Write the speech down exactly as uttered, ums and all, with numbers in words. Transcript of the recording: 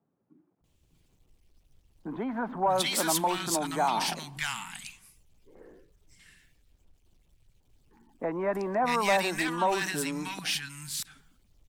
Jesus was Jesus an emotional, was an guy. emotional guy. And yet he never, let, yet he his never emotions let his emotions